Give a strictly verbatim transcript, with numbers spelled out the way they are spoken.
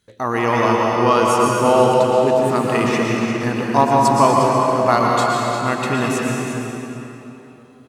Arriola was involved with the Foundation and often spoke about Martinez.